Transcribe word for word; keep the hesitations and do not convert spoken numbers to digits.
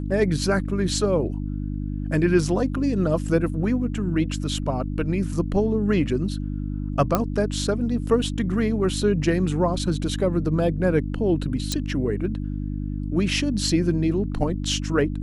Exactly so. And it is likely enough that if we were to reach the spot beneath the polar regions, about that seventy-first degree where Sir James Ross has discovered the magnetic pole to be situated, we should see the needle point straight